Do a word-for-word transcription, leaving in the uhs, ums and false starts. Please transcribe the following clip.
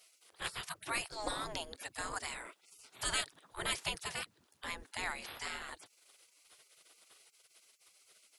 I have a great longing to go there, so that when I think of it, I am very sad.